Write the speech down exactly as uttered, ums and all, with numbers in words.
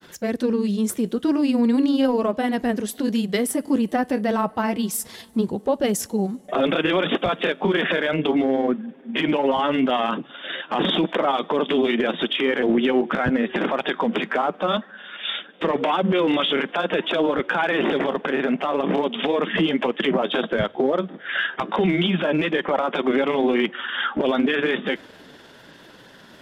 Expertul Institutului Uniunii Europene pentru Studii de Securitate de la Paris, Nicu Popescu. Într-adevăr, situația cu referendumul din Olanda asupra acordului de asociere U E-Ucraina este foarte complicată. Probabil majoritatea celor care se vor prezenta la vot vor fi împotriva acestui acord. Acum miza nedeclarată a guvernului olandez este